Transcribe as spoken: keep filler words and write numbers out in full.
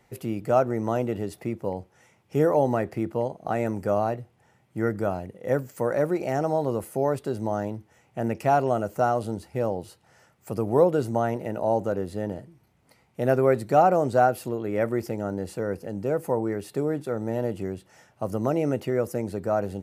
God reminded his people, "Hear, O my people, I am God, your God. For every animal of the forest is mine, and the cattle on a thousand hills. For the world is mine and all that is in it." In other words, God owns absolutely everything on this earth, and therefore we are stewards or managers of the money and material things that God has entrusted.